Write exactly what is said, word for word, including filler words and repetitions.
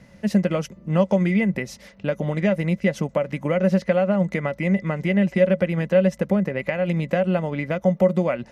Entre los no convivientes, la comunidad inicia su particular desescalada, aunque mantiene, mantiene el cierre perimetral este puente de cara a limitar la movilidad con Portugal.